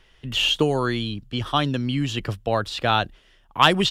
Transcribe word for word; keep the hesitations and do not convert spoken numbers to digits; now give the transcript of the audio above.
story behind the music of Bart Scott. I was